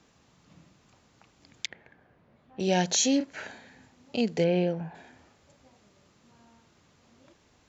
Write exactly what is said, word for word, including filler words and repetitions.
я чип и дейл